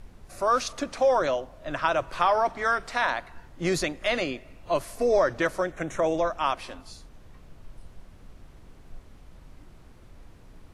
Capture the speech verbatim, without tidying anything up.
First tutorial on how to power up your attack using any of four different controller options.